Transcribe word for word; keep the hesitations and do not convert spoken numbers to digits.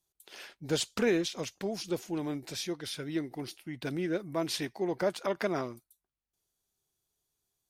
Després, els pous de fonamentació que s'havien construït a mida van ser col·locats al canal.